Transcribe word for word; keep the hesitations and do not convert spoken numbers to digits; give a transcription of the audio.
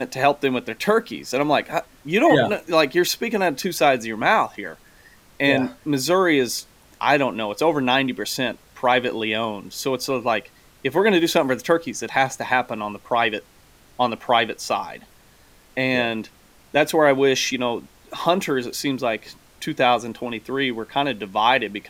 to help them with their turkeys. And I'm like, you don't yeah. like, you're speaking out of two sides of your mouth here. And yeah. Missouri is, I don't know, it's over ninety percent privately owned. So it's sort of like, if we're going to do something for the turkeys, it has to happen on the private, on the private side. And yeah. that's where I wish, you know, hunters, it seems like two thousand twenty-three, we're kind of divided because